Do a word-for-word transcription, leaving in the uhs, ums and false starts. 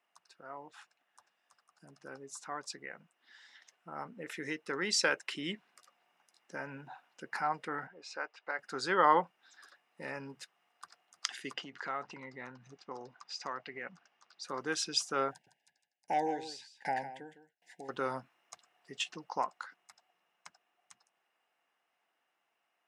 twelve, and then it starts again. Um, if you hit the reset key, then the counter is set back to zero, and if we keep counting again, it will start again. So this is the hours counter for the digital clock.